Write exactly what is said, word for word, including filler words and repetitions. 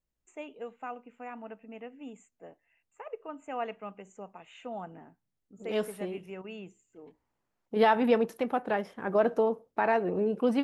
sei, eu falo que foi amor à primeira vista. Sabe quando você olha para uma pessoa apaixona? Não sei se Eu você já sei. viveu isso. Já vivi há muito tempo atrás. Agora eu tô parada. Inclusive,